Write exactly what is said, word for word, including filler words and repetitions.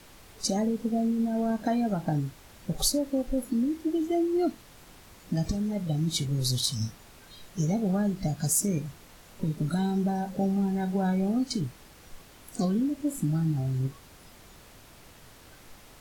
kyaleetera nnyina w'akayaba kano okusooka okwefumiitiriza ennyo nga tannaddamu kibuuzo kino. Era bwe waayita akaseera kwe kugamba omwana gwayo nti oli mutuufu mwana wange.